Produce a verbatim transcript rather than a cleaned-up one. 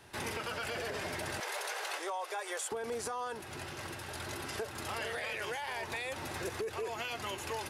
You all got your swimmies on? I ain't ready to ride, man. I don't have no stroke.